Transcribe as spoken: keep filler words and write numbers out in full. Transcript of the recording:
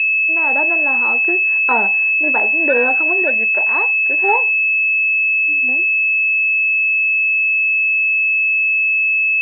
Vấn đề đó nên là họ cứ, ờ, như vậy cũng được, không vấn đề gì cả, kiểu thế. Ừm hứm.